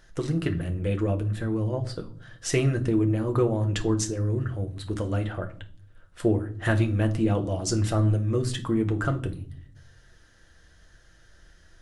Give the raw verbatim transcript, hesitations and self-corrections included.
The Lincoln men bade Robin farewell also, saying that they would now go on towards their own homes with a light heart, for, having met the outlaws and found them most agreeable company,